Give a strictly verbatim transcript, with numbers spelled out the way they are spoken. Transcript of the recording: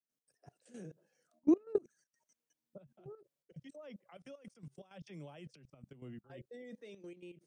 I feel like I feel like some flashing lights or something would be pretty. I do think we need